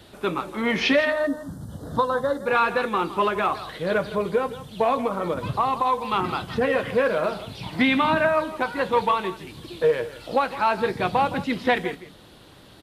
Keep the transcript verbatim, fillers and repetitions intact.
تمام وشين فلقاي برادر من فلقا خير فلقا باغ محمد اه باغ محمد شيء خير بيماره وكفتي صوبانتي ايه خود حاضر كباب تيم سربي